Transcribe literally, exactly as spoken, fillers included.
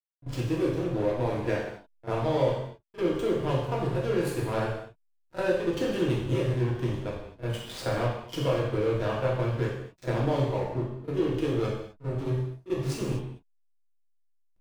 只是为中国贸易战，然后就就让川普他就是喜欢他的这个政治理念，他就是这一个，但是想要制造一个，想要开关税，想要贸易保护，他就是这个，嗯，这个变性。